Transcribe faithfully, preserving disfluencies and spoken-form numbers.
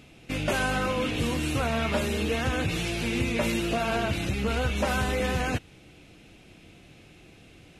Kita untuk selamanya, kita percaya.